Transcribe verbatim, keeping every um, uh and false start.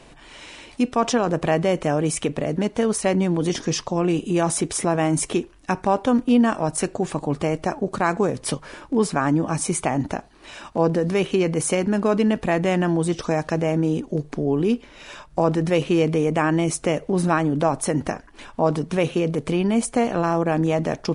i počela da predaje teorijske predmete u Srednjoj muzičkoj školi Josip Slavenski, a potom i na odseku fakulteta u Kragujevcu u zvanju asistenta. Od dve hiljade sedme. godine predaje na Muzičkoj akademiji u Puli, od dve hiljade jedanaeste. u zvanju docenta, od dve hiljade trinaeste. Laura Mjeda